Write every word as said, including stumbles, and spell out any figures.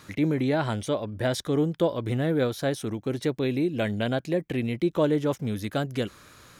Multimedia हांचो अभ्यास करून तो अभिनय वेवसाय सुरू करचे पयलीं लंडनांतल्या ट्रिनिटी कॉलेज ऑफ म्युझिकांत गेलो.